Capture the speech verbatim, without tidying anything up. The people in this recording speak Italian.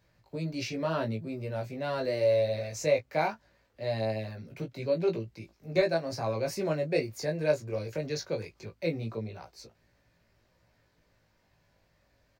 quindici mani, quindi una finale secca, eh, tutti contro tutti, Gaetano Saloca, Simone Berizzi, Andrea Sgroi, Francesco Vecchio e Nico Milazzo.